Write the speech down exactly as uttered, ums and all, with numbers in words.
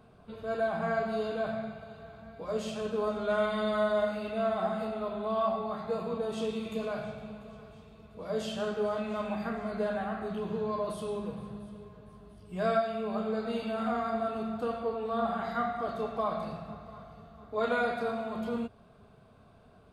فلا هادي له، وأشهد أن لا إله إلا الله وحده لا شريك له، وأشهد أن محمدًا عبده ورسوله. يا أيها الذين آمنوا اتقوا الله حق تقاته ولا تموتن